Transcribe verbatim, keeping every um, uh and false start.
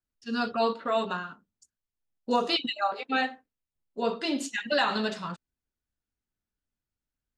就那个 GoPro 吗？我并没有，因为我并潜不了那么长。